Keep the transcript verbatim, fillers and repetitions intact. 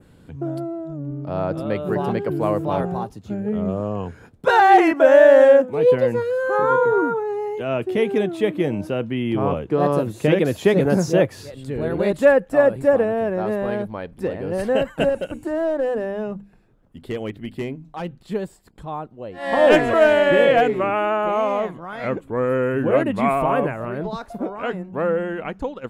Uh, to make brick, to make a flower pot. Flower pot's achievement. Oh. Baby! My turn. Uh, cake and a chicken, so that'd be oh, what? God. That's a cake six? and a chicken, that's six. Yeah, Blair Witch. Oh, I was playing with my Legos. You can't wait to be king? I just can't wait. X-ray and Ryan. Damn, Ryan. Where did you find that, Ryan? Three blocks for Ryan. I told everyone.